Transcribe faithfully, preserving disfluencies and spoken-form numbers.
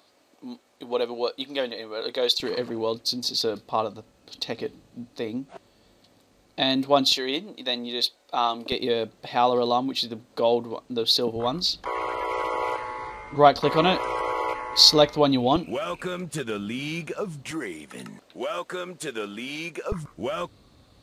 whatever world. You can go into any world. It goes through every world since it's a part of the Tekkit thing. And once you're in, then you just um, get your Howler alarm, which is the gold, one, the silver ones. Right click on it, select the one you want. Welcome to the League of Draven. Welcome to the League of well.